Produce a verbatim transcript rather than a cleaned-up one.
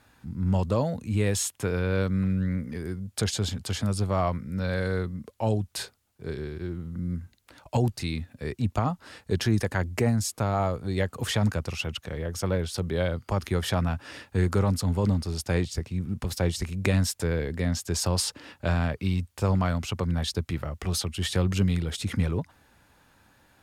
modą jest coś, co, co się nazywa oat, O T I P A, czyli taka gęsta, jak owsianka troszeczkę. Jak zalejesz sobie płatki owsiane gorącą wodą, to zostaje ci taki, powstaje ci taki gęsty, gęsty sos i to mają przypominać te piwa. Plus oczywiście olbrzymie ilości chmielu.